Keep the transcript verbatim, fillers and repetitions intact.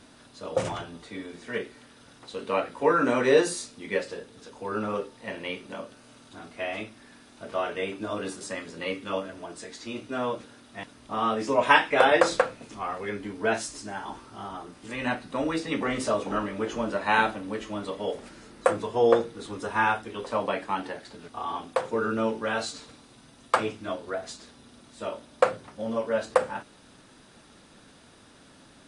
So one, two, three. So a dotted quarter note is, you guessed it, it's a quarter note and an eighth note. Okay? A dotted eighth note is the same as an eighth note and one sixteenth note. And, uh, these little hat guys are, we're going to do rests now. Um, you're going to have to, don't waste any brain cells remembering which one's a half and which one's a whole. This one's a whole, this one's a half, but you'll tell by context. Um, quarter note rest, eighth note rest. So, whole note rest, half.